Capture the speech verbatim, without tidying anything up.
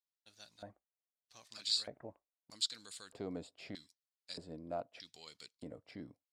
of that name, apart from I a just, direct one. I'm just going to refer to him as Chew, as in not Chew Boy, but you know, Chew.